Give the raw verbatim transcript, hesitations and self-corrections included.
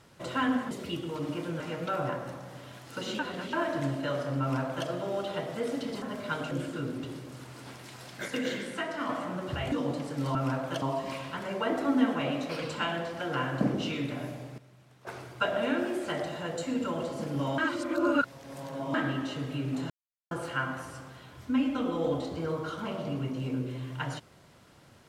Turn his people and given the of Moab, for she had heard in the fields of Moab that the Lord had visited the country with food. So she set out from the place, daughters-in-law of Moab, the Lord, and they went on their way to return to the land of Judah. But Naomi said to her two daughters-in-law, "And each of you to her house. May the Lord deal kindly with you as